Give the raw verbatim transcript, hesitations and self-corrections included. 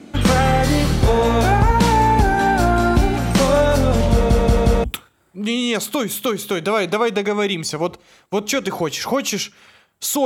Не-не-не, стой, стой, стой, давай, давай договоримся. Вот, вот что ты хочешь? Хочешь